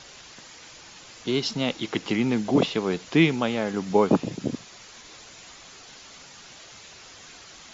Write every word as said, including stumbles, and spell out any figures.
Песня Екатерины Гусевой «Ты моя любовь».